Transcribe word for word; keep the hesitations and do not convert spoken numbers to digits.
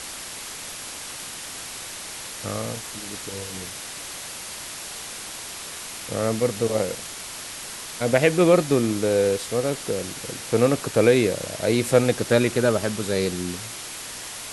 اه كله تمام. انا برضو انا بحب برضو ال- اسمه ده الك- الفنون القتاليه. اي فن قتالي كده بحبه زي